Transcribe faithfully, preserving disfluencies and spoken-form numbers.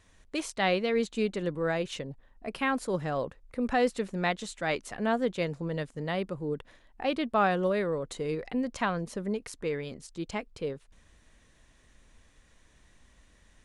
This day there is due deliberation, a council held, composed of the magistrates and other gentlemen of the neighbourhood, aided by a lawyer or two and the talents of an experienced detective.